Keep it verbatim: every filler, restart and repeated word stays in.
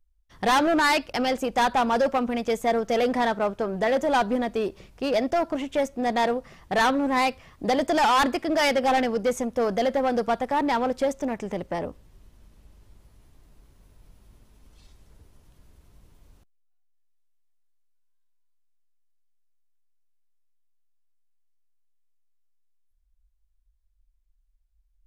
Ramulu Naik MLC తాత మధు పంపిణీ చేశారు. తెలంగాణ ప్రభుత్వం దళితుల అభ్యున్నతికి ఎంతో కృషి చేస్తుందన్నారు రాములు నాయక్. దళితుల ఆర్థికంగా ఎదగాలనే ఉద్దేశంతో దళిత బంధు పథకాన్ని అమలు చేస్తున్నట్లు తెలిపారు.